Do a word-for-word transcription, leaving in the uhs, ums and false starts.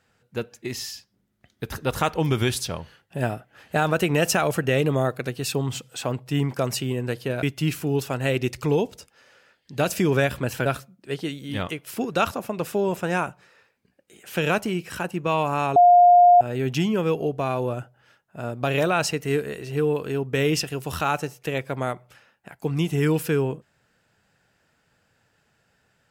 dat is... Het, dat gaat onbewust zo. Ja. ja, wat ik net zei over Denemarken... dat je soms zo'n team kan zien... en dat je intuïtief voelt van... hé, hey, dit klopt. Dat viel weg met Verratti. Weet je, ja. ik voel, dacht al van tevoren van... ja, Verratti gaat die bal halen. Uh, Jorginho wil opbouwen. Uh, Barella zit heel, is heel, heel bezig... heel veel gaten te trekken... maar ja, komt niet heel veel...